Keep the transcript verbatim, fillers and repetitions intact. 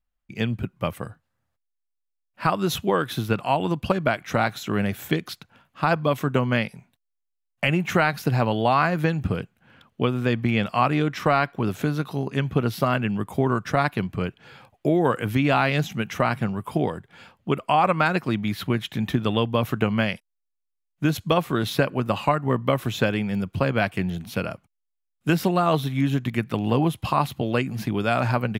the input buffer. How this works is that all of the playback tracks are in a fixed high buffer domain. Any tracks that have a live input, whether they be an audio track with a physical input assigned in record or track input, or a V I instrument track and record, would automatically be switched into the low buffer domain. This buffer is set with the hardware buffer setting in the playback engine setup. This allows the user to get the lowest possible latency without having to